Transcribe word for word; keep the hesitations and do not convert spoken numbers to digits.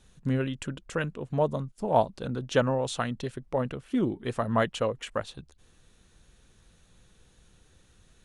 merely to the trend of modern thought and the general scientific point of view, if I might so express it.